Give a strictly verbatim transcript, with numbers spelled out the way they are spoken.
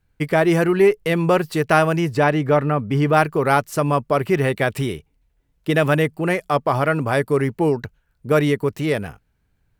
अधिकारीहरूले एम्बर चेतावनी जारी गर्न बिहीबारको रातसम्म पर्खिरहेका थिए किनभने कुनै अपहरण भएको रिपोर्ट गरिएको थिएन।